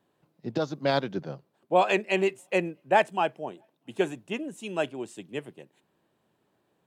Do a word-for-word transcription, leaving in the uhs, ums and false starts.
It doesn't matter to them. Well, and, and it's and that's my point, because it didn't seem like it was significant.